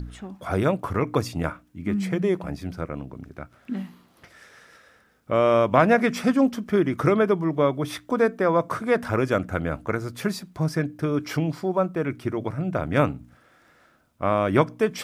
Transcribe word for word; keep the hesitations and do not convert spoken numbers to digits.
그렇죠. 과연 그럴 것이냐. 이게 음. 최대의 관심사라는 겁니다. 네. 어, 만약에 최종 투표율이 그럼에도 불구하고 십구 대 때와 크게 다르지 않다면 그래서 칠십 퍼센트 중후반대를 기록을 한다면 어, 역대